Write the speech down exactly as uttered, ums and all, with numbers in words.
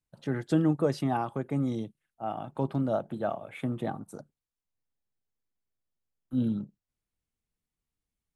就是尊重个性啊，会跟你啊、呃沟通的比较深这样子。嗯。